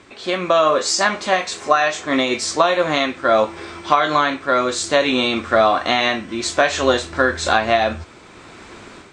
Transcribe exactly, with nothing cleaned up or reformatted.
Akimbo, Semtex Flash Grenade, Sleight of Hand Pro, Hardline Pro, Steady Aim Pro, and the specialist perks I have